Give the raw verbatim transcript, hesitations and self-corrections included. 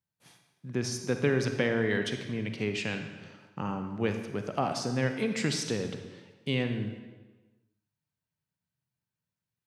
this that there is a barrier to communication um, with with us, and they're interested in